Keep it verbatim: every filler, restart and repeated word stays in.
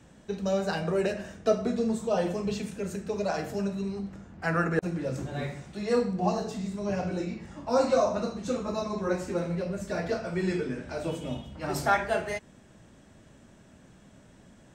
जब तुम्हारे पास एंड्रॉइड है तब भी तुम उसको आईफोन पे शिफ्ट कर सकते हो, अगर आईफोन है तो तुम एंड्रॉइड पे भी जा सकते हो। तो ये बहुत अच्छी चीज मेरे को यहाँ पे लगी। और क्या मतलब चलो बताओ मेरे को प्रोडक्ट्स के बारे में कि अपने क्या क्या अवेलेबल है एज ऑफ नाउ। यहाँ स्टार्ट करते हैं।